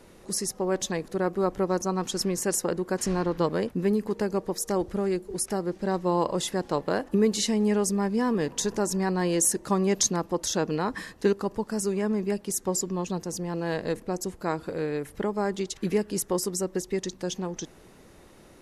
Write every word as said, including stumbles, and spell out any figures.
dyskusji społecznej, która była prowadzona przez Ministerstwo Edukacji Narodowej. W wyniku tego powstał projekt ustawy Prawo oświatowe i my dzisiaj nie rozmawiamy, czy ta zmiana jest konieczna, potrzebna, tylko pokazujemy, w jaki sposób można tę zmianę w placówkach wprowadzić i w jaki sposób zabezpieczyć też nauczycieli.